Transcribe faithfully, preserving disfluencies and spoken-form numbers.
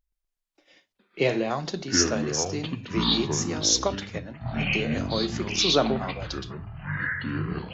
Er lernte die Stylistin Venezia Scott kennen, mit der er häufig zusammenarbeitete.